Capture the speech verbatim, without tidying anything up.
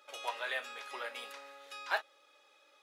kwa kuangalia mmekulani.